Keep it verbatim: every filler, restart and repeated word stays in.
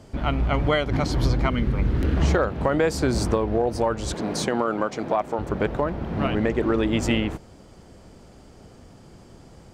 And, and where the customers are coming from? Sure. Coinbase is the world's largest consumer and merchant platform for Bitcoin. Right. We make it really easy